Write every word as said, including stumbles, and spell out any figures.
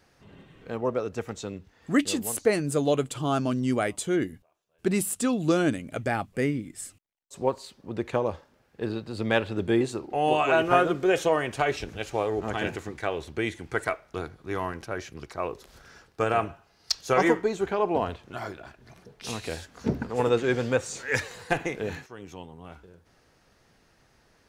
And what about the difference in... Richard you know, spends a lot of time on U A two, but is still learning about bees. What's with the colour? Is it, does it matter to the bees? That, oh, what, what no, the, that's orientation. That's why they're all painted okay. different colours. The bees can pick up the, the orientation of the colours. But, um... So I thought bees were colourblind. No, no. Okay. One of those urban myths. yeah. Rings on them, though. Yeah.